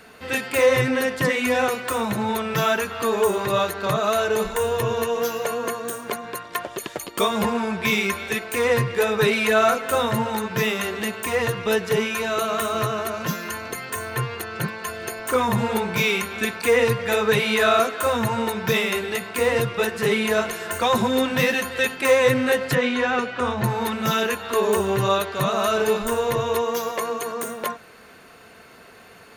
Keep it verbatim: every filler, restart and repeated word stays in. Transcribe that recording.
के नचैया कहूँ नर को आकार हो, कहूँ गीत के गवैया कहूँ बेन के बजैया, कहूँ गीत के गवैया कहूँ बेन के बजैया, कहूँ नृत्य के नचैया कहूँ नर को आकार हो।